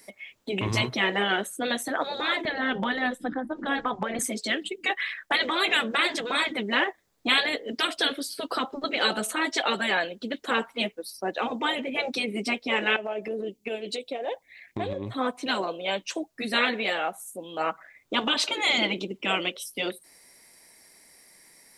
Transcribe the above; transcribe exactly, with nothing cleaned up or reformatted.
Hı hı. gidilecek yerler arasında mesela. Ama Maldivler Bali arasında kalsam galiba Bali seçerim. Çünkü hani bana göre bence Maldivler yani dört tarafı su kaplı bir ada. Sadece ada yani. Gidip tatil yapıyorsun sadece. Ama Bali'de hem gezecek yerler var, göze- görecek yerler Hı hem de hı. tatil alanı. Yani çok güzel bir yer aslında. Ya başka nerelere gidip görmek istiyorsun?